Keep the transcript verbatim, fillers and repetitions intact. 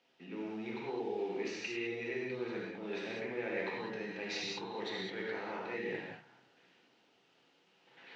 Lo único es que donde salió, cuando yo estaba en primera había como el treinta y cinco por ciento de cada materia.